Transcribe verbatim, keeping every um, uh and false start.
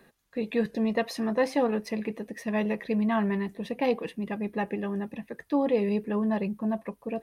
Kõik juhtumi täpsemad asjaolud selgitatakse välja kriminaalmenetluse käigus, mida viib läbi Lõuna prefektuur ja juhib Lõuna ringkonnaprokuratuur.